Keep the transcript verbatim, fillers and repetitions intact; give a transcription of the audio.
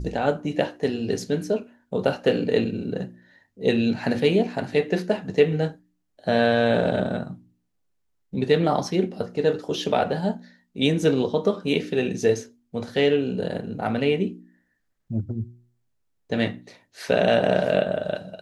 بتعدي تحت السبنسر او تحت ال ال الحنفيه الحنفيه بتفتح، بتملى آه بتملى عصير، بعد كده بتخش بعدها ينزل الغطا يقفل الازازه. متخيل ال- العمليه دي؟ مهم. تمام. ف